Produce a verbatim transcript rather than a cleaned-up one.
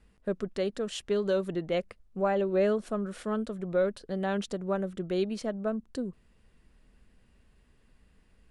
Her potatoes spilled over the deck, while a wail from the front of the boat announced that one of the babies had bumped too.